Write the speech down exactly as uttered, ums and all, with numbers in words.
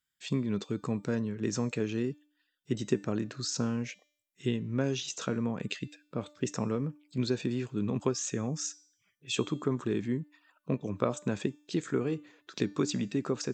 Film d'une autre campagne, Les Encagés, édité par Les Douze Singes et magistralement écrite par Tristan Lhomme, qui nous a fait vivre de nombreuses séances, et surtout, comme vous l'avez vu, mon comparse n'a fait qu'effleurer toutes les possibilités qu'offre cette